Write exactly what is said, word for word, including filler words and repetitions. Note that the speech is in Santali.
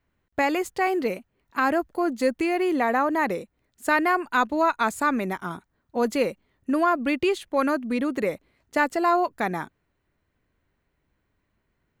ᱯᱮᱞᱮᱥᱴᱟᱭᱤᱱ ᱨᱮ ᱟᱨᱚᱵᱽ ᱠᱚ ᱡᱟᱹᱛᱤᱭᱟᱹᱨᱤ ᱞᱟᱲᱟᱣᱱᱟ ᱨᱮ ᱥᱟᱱᱟᱢ ᱟᱵᱚᱣᱟᱜ ᱟᱥᱟ ᱢᱮᱱᱟᱜᱼᱟ ᱚᱡᱮ ᱱᱚᱣᱟ ᱵᱨᱤᱴᱤᱥ ᱯᱚᱱᱚᱛ ᱵᱤᱨᱩᱫᱽ ᱨᱮ ᱪᱟᱪᱟᱞᱟᱣᱚᱜ ᱠᱟᱱᱟ ᱾